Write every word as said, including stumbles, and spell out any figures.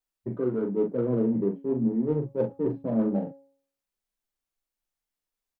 L'école de Cavalerie de Saumur, portée son nom.